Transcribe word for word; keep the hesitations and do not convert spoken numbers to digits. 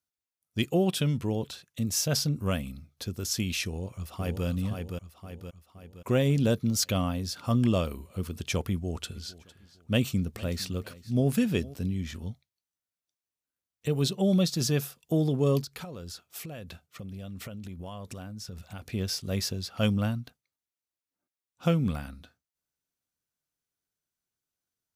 The autumn brought incessant rain to the seashore of Hibernia. Grey leaden skies hung low over the choppy waters, making the place look more vivid than usual. It was almost as if all the world's colours fled from the unfriendly wildlands of Appius Lacer's homeland. Homeland.